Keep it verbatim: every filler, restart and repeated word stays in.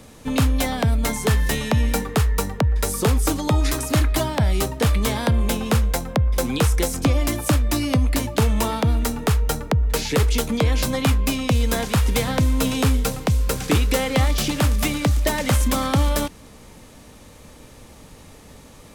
Меня назови. Солнце в лужах сверкает огнями, низко стелется дымкой туман, шепчет нежно рябина ветвями. Ты горячий любви талисман.